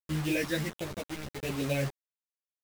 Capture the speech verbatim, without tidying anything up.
menjelajahi tempat yang kita jelajah.